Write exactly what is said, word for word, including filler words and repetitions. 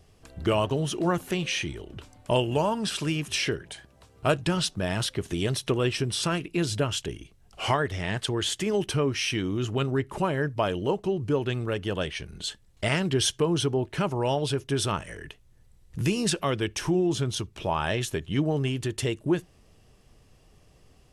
goggles or a face shield, a long-sleeved shirt, a dust mask if the installation site is dusty, hard hats or steel-toe shoes when required by local building regulations, and disposable coveralls if desired. These are the tools and supplies that you will need to take with